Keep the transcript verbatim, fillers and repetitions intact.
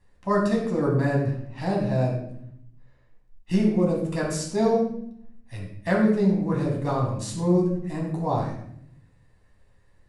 particular man had had, he would have kept still and everything would have gone on smooth and quiet.